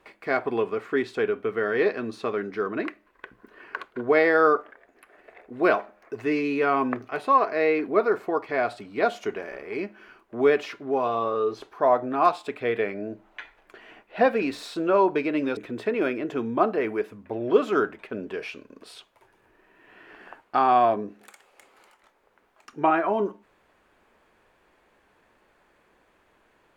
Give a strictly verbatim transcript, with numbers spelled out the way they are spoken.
capital of the Free State of Bavaria in southern Germany, where, well, the um, I saw a weather forecast yesterday which was prognosticating heavy snow beginning this continuing into Monday with blizzard conditions. Um, my own